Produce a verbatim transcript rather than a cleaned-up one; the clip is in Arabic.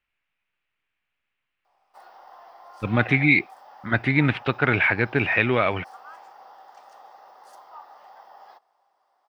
طب ما تيجي ما تيجي نفتكر الحاجات الحلوة او